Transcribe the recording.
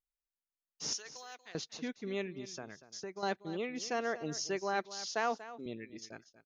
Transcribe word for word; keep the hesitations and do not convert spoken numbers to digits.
SigLab has two community centers, SigLab Community Center and SigLab South Community Center.